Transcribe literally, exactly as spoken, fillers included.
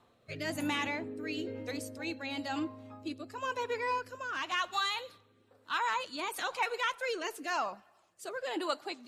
It doesn't matter. Three. There's three random people. Come on, baby girl. Come on. I got one. All right. Yes. Okay, we got three. Let's go. So we're going to do a quick